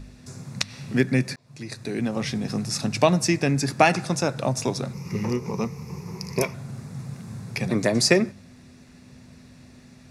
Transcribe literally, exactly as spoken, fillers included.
wird nicht gleich tönen wahrscheinlich. Und es könnte spannend sein, dann sich beide Konzerte anzuhören. Mhm. Oder? Ja. Genau. In dem Sinn.